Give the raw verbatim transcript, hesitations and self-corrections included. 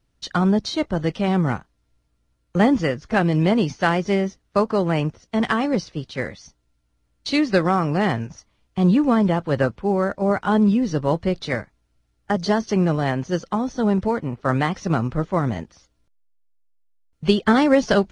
on the chip of the camera. Lenses come in many sizes, focal lengths, and iris features. Choose the wrong lens, and you wind up with a poor or unusable picture. Adjusting the lens is also important for maximum performance. The iris opens